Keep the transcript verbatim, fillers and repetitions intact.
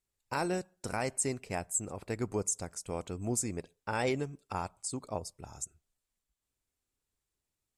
Alle dreizehn Kerzen auf der Geburtstagstorte muss sie mit einem Atemzug ausblasen.